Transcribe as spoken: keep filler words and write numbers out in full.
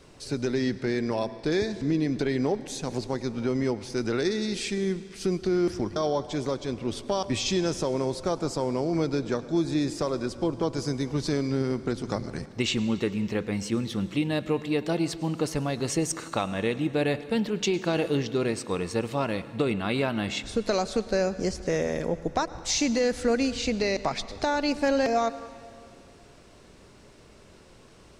o sută de lei pe noapte, minim trei nopți, a fost pachetul de o mie opt sute de lei și sunt full. Au acces la centru spa, piscină, sauna uscată, sauna umedă, jacuzzi, sală de sport, toate sunt incluse în prețul camerei. Deși multe dintre pensiuni sunt pline, proprietarii spun că se mai găsesc camere libere pentru cei care își doresc o rezervare. Doina Ianăș. o sută la sută este ocupat și de Flori și de Paște. Tarifele